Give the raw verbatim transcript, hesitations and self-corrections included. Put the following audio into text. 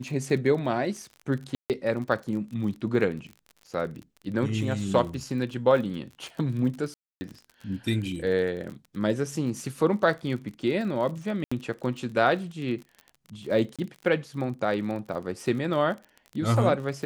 gente recebeu mais porque era um parquinho muito grande, sabe? E não hum. tinha só piscina de bolinha, tinha muitas coisas. Entendi. É, mas assim, se for um parquinho pequeno, obviamente a quantidade de... de a equipe para desmontar e montar vai ser menor e o uhum. salário vai ser